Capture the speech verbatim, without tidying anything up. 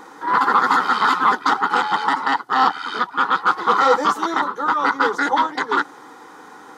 Okay, this little girl here is courting me.